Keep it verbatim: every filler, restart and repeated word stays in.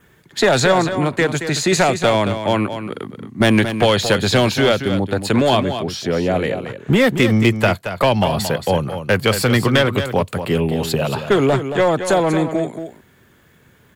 Siellä se on, no tietysti sisältö on, on mennyt pois sieltä, se on syöty, mutta se muovipussi on jäljellä. Mieti, mitä kamaa se on, että jos se niinku neljäkymmentä vuotta killuu siellä. Kyllä, joo, että siellä on niinku